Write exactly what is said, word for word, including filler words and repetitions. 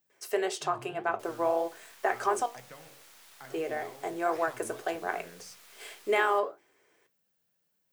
finished talking about the role that consult theater and your work as a playwright. Now,